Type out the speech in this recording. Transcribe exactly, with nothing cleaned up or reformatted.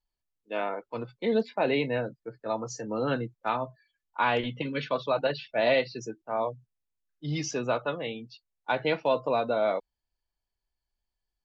Já, quando eu fiquei, eu já te falei, né? Eu fiquei lá uma semana e tal. Aí tem umas fotos lá das festas e tal. Isso, exatamente. Aí tem a foto lá da